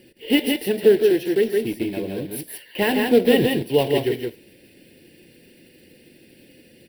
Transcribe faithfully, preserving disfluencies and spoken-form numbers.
Temperature trace-heating elements can prevent blockage of